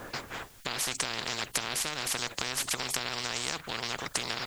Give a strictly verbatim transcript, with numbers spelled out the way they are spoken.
básica en, en la casa. Se le puede preguntar a una I A por una rutina